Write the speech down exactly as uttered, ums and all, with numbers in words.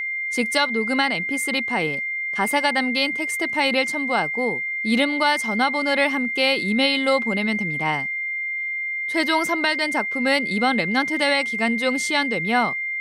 직접 녹음한 엠피쓰리 파일, 가사가 담긴 텍스트 파일을 첨부하고 이름과 전화번호를 함께 이메일로 보내면 됩니다. 최종 선발된 작품은 이번 랩넌트 대회 기간 중 시연되며